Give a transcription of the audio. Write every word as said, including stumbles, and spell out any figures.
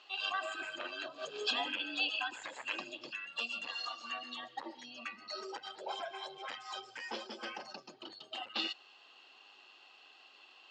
Kasus ini, hari ini kasus ini, indah omongnya tadi.